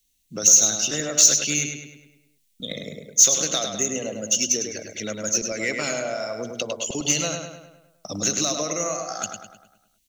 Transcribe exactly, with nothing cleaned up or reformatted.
بس هتلاقي نفسك إيه، آآ ساقط على الدنيا لمّا تيجي ترجع، لكن لمّا تبقى جايبها وأنت مطحون هنا، أمّا تطلع برّه هت